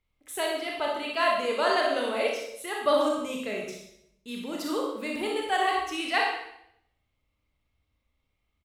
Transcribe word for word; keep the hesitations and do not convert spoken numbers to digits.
सन जे पत्रिका देबय लगलहुँ अछि से बहुत नीक अछि। ई बुझू विभिन्न तरहक चीजक